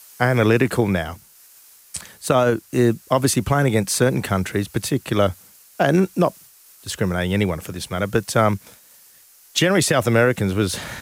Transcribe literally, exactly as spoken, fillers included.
analytical now. So uh, obviously playing against certain countries, particular, and not discriminating anyone for this matter, but um, generally South Americans was